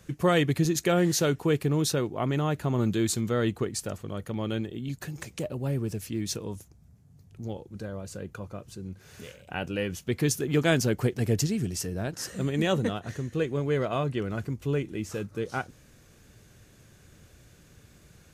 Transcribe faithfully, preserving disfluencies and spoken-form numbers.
pray, because it's going so quick, and also, I mean, I come on and do some very quick stuff when I come on, and you can get away with a few sort of, what dare I say, cock-ups and yeah. ad-libs, because you're going so quick, they go, did he really say that? I mean, the other night, I complete when we were arguing, I completely said the...